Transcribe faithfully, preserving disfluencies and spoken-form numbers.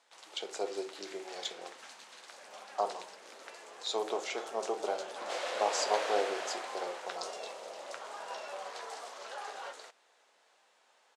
Předsevzetí vyměřil. Ano, jsou to všechno dobré, ba svaté věci, které konáte.